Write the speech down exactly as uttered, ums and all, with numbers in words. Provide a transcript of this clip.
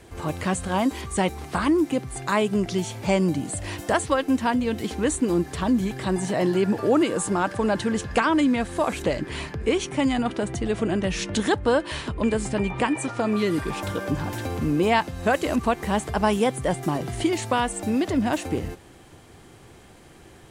Podcast rein. Seit wann gibt's eigentlich Handys? Das wollten Tandi und ich wissen und Tandi kann sich ein Leben ohne ihr Smartphone natürlich gar nicht mehr vorstellen. Ich kenne ja noch das Telefon an der Strippe, um das es dann die ganze Familie gestritten hat. Mehr hört ihr im Podcast, aber jetzt erstmal viel Spaß mit dem Hörspiel.